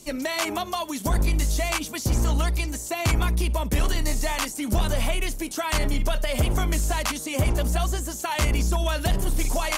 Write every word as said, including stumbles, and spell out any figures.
Mame. I'm always working to change, but she's still lurking the same. I keep on building a dynasty while the haters be trying me, but they hate from inside. You see, hate themselves in society, so I let them speak quiet.